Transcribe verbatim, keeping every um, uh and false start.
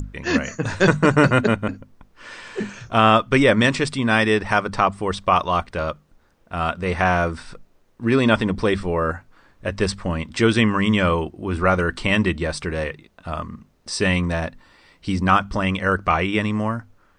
right. uh, but yeah, Manchester United have a top four spot locked up. Uh, they have really nothing to play for at this point. Jose Mourinho was rather candid yesterday, um, saying that he's not playing Eric Bailly anymore.